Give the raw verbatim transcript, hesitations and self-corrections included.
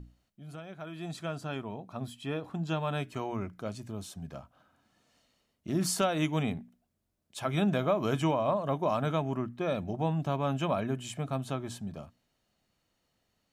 윤상의 가려진 시간 사이로 강수지의 혼자만의 겨울까지 들었습니다. 일사이구 님, 자기는 내가 왜 좋아? 라고 아내가 물을 때 모범 답안 좀 알려주시면 감사하겠습니다.